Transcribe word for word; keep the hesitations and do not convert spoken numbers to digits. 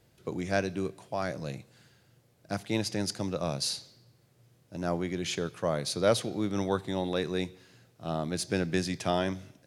but we had to do it quietly. Afghanistan's come to us, and now we get to share Christ. So that's what we've been working on lately. Um, it's been a busy time.